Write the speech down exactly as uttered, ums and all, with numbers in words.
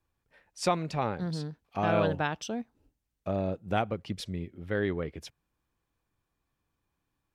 Sometimes. Mm-hmm. Oh, The Bachelor? Uh, that book keeps me very awake. It's